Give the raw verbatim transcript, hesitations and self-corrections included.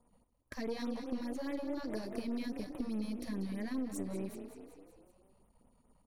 Kalyango ku mazaalibwa ge ag'emyaka ekkumi n'etaano yalangizibwa ebifo